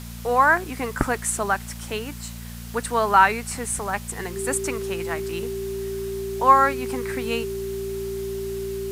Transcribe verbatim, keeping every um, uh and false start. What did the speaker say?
or you can click Select Cage, which will allow you to select an existing cage I D, or you can create